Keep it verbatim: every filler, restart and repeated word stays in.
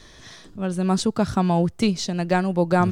אבל זה משהו ככה מהותי, שנגענו בו גם